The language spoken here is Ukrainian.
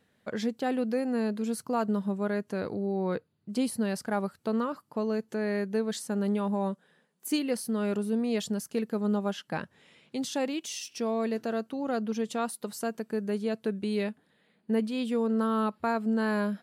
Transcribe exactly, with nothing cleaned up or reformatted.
Життя людини дуже складно говорити у дійсно яскравих тонах, коли ти дивишся на нього цілісно і розумієш, наскільки воно важке. Інша річ, що література дуже часто все-таки дає тобі надію на певне